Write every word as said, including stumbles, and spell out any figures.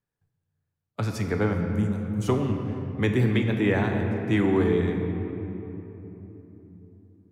Og så tænker jeg, hvad han mener på solen? Men det han mener, det er, at det er jo... Øh,